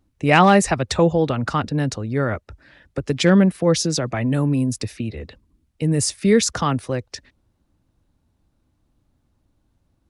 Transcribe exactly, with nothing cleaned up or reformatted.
The Allies have a toehold on continental Europe, but the German forces are by no means defeated. In this fierce conflict,